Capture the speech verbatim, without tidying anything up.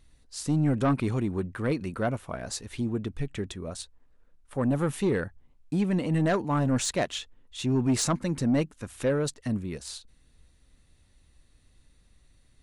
Señor Don Quixote would greatly gratify us if he would depict her to us, for never fear, even in an outline or sketch, she will be something to make the fairest envious."